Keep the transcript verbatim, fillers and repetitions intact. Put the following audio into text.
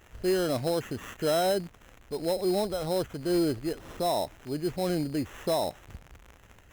fearing a horse's stride, but what we want that horse to do is get soft. We just want him to be soft.